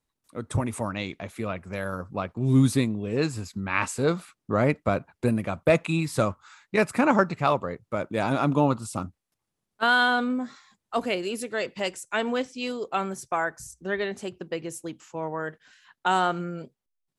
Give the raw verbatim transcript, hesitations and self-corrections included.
twenty-four and eight. I feel like they're like losing Liz is massive, right? But then they got Becky. So yeah, it's kind of hard to calibrate, but yeah, I'm going with the Sun. Um, okay. These are great picks. I'm with you on the Sparks. They're going to take the biggest leap forward. Um,